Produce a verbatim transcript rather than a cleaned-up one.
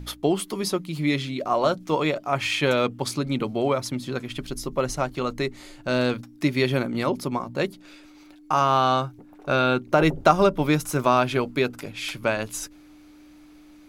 spoustu vysokých věží, ale to je až poslední dobou, já si myslím, že tak ještě před sto padesáti lety ty věže neměl, co má teď. A tady tahle pověst se váže opět ke Švédsku.